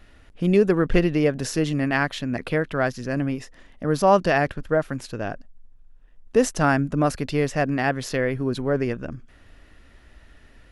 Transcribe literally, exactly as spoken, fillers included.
He knew the rapidity of decision and action that characterized his enemies, and resolved to act with reference to that. This time, the musketeers had an adversary who was worthy of them.